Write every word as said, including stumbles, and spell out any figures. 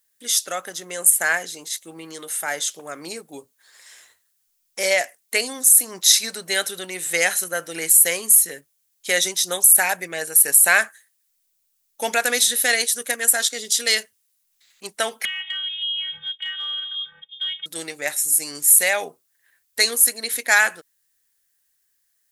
simples troca de mensagens que o menino faz com um amigo é, tem um sentido dentro do universo da adolescência que a gente não sabe mais acessar, completamente diferente do que a mensagem que a gente lê. Então, do universozinho incel tem um significado.